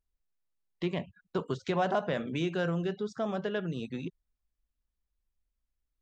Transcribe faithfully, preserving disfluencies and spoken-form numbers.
ठीक है। तो उसके बाद आप एमबीए करोगे तो उसका मतलब नहीं है, क्योंकि